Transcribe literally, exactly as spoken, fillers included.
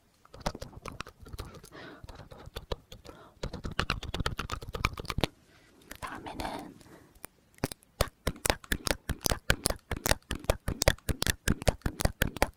다음에는 따끔따끔따끔따끔따끔따끔따끔따끔따끔따끔따끔따끔따끔따끔따끔따끔따끔따끔따끔따끔따끔따끔따끔따끔따끔따끔따끔따끔따끔따끔따끔따끔따끔따끔따끔따끔따끔따끔따끔따끔따끔따끔따끔따끔따끔따끔따끔따끔따끔따끔따끔따끔따끔따끔따끔따끔따끔따끔따끔